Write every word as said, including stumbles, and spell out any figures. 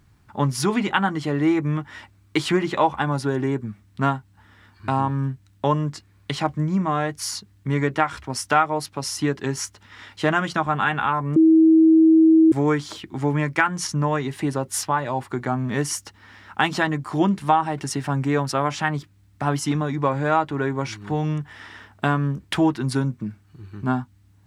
Und so wie die anderen dich erleben, ich will dich auch einmal so erleben. Ne? Mhm. Ähm, und ich habe niemals mir gedacht, was daraus passiert ist. Ich erinnere mich noch an einen Abend, wo ich, wo mir ganz neu Epheser zwei aufgegangen ist. Eigentlich eine Grundwahrheit des Evangeliums, aber wahrscheinlich habe ich sie immer überhört oder übersprungen. Mhm. Ähm, Tod in Sünden. Mhm. Ne?